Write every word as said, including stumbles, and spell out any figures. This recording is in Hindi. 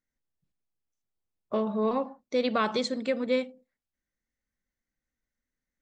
ओहो, तेरी बातें सुन के मुझे